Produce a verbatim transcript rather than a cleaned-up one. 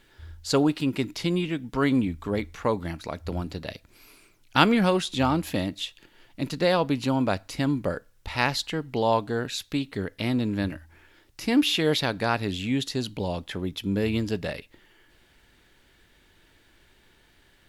so we can continue to bring you great programs like the one today. I'm your host, John Finch, and today I'll be joined by Tim Burt, pastor, blogger, speaker, and inventor. Tim shares how God has used his blog to reach millions a day.